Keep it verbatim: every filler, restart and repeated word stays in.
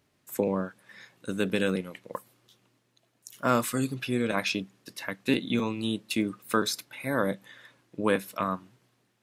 for the Bitolino board. Uh, for the computer to actually detect it, you'll need to first pair it with um,